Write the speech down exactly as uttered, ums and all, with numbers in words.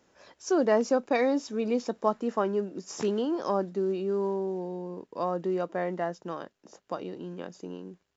So does your parents really supportive on you singing or do you or do your parent does not support you in your singing